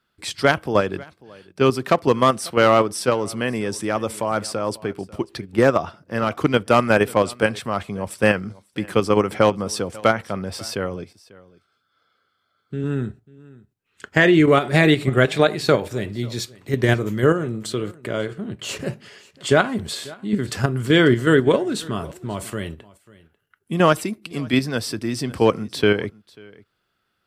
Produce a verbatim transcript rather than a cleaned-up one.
extrapolated. There was a couple of months where I would sell as many as the other five salespeople put together, and I couldn't have done that if I was benchmarking off them, because I would have held myself back unnecessarily. Mm. How do you uh, how do you congratulate yourself then? Do you just head down to the mirror and sort of go, oh, James, you've done very, very well this month, my friend? You know, I think in business it is important to